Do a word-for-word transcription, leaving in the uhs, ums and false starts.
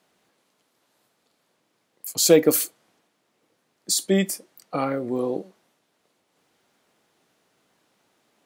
For sake of speed, I will